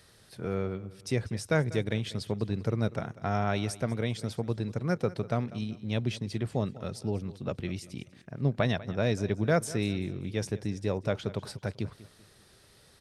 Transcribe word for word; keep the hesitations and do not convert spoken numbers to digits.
в тех местах, где ограничена свобода интернета. А если там ограничена свобода интернета, то там и необычный телефон сложно туда привести. Ну, понятно, да, из-за регуляции, если ты сделал так, что только с таких